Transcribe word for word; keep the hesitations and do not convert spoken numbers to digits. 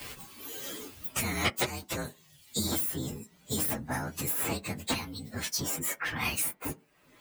The title "Ezeal" is about the second coming of Jesus Christ.